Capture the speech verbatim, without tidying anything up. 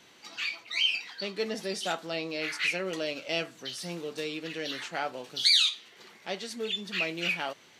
Thank goodness they stopped laying eggs, because they were laying every single day, even during the travel, because I just moved into my new house.